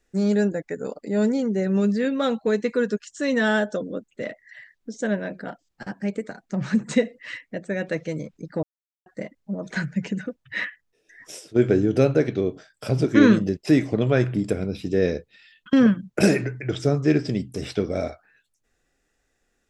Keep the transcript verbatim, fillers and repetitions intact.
にいるんだけど、よにんでもうじゅうまん超えてくるときついなと思って、そしたらなんか、あ、空いてたと思って、八ヶ岳に行こうって思ったんだけど。そういえば余談だけど、家族よにんうん、でついこの前聞いた話で、うん、ロサンゼルスに行った人が、